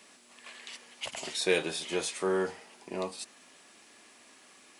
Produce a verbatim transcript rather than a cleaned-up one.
Like I said, this is just for, you know,